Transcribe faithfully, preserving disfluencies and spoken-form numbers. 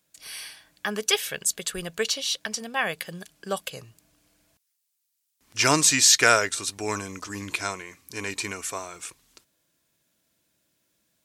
and the difference between a British and an American lock-in. John C. Skaggs was born in Greene County in eighteen oh five.